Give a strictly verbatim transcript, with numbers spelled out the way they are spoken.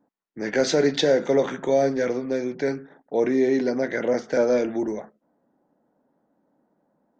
Nekazaritza ekologikoan jardun nahi duten horiei lanak erraztea da helburua.